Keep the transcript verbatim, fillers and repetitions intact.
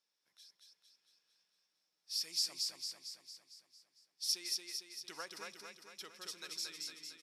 Say something. Say it directly to a person that needs to be